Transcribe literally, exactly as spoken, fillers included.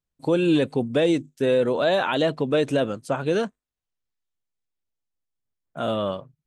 كل كوباية رقاق عليها كوباية لبن، صح كده؟ اه.